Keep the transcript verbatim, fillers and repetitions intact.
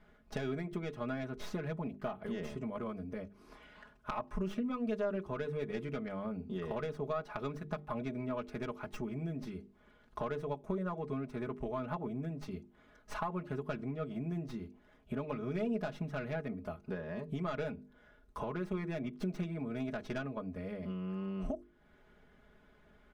제가 은행 쪽에 전화해서 취재를 해보니까 이거 예. 취재 좀 어려웠는데 앞으로 실명 계좌를 거래소에 내주려면 예. 거래소가 자금 세탁 방지 능력을 제대로 갖추고 있는지, 거래소가 코인하고 돈을 제대로 보관을 하고 있는지, 사업을 계속할 능력이 있는지 이런 걸 은행이 다 심사를 해야 됩니다. 네. 이 말은 거래소에 대한 입증 책임 은행이 다 지라는 건데 음. 혹